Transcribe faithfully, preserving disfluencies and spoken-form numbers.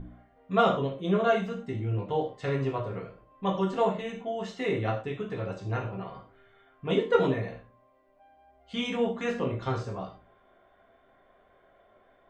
まあこのイノライズっていうのとチャレンジバトル、まあこちらを並行してやっていくって形になるかな。まあ言ってもね、ヒーロークエストに関しては